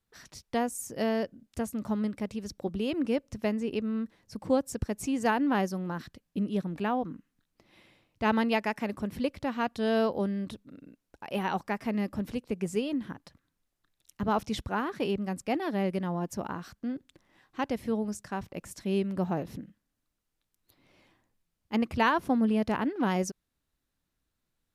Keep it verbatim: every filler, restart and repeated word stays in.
dass äh, das ein kommunikatives Problem gibt, wenn sie eben so kurze, präzise Anweisungen macht in ihrem Glauben. Da man ja gar keine Konflikte hatte und er auch gar keine Konflikte gesehen hat. Aber auf die Sprache eben ganz generell genauer zu achten, hat der Führungskraft extrem geholfen. Eine klar formulierte Anweisung